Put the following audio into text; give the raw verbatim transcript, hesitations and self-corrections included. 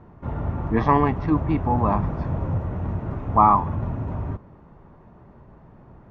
There's only two people left. Wow.